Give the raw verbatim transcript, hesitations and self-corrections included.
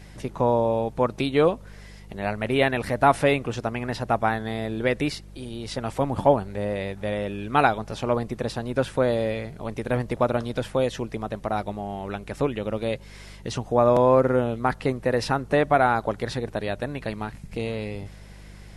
Francisco Portillo en el Almería, en el Getafe, incluso también en esa etapa en el Betis, y se nos fue muy joven de, del Málaga, con tan solo veintitrés añitos fue, o veintitrés, veinticuatro añitos fue su última temporada como blanquiazul. Yo creo que es un jugador más que interesante para cualquier secretaría técnica y más que